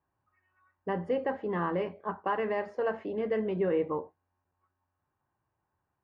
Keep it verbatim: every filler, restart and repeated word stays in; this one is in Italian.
La Z finale appare verso la fine del Medioevo.